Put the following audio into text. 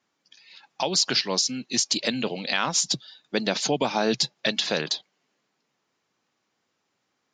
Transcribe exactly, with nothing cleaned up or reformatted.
Ausgeschlossen ist die Änderung erst, wenn der Vorbehalt entfällt.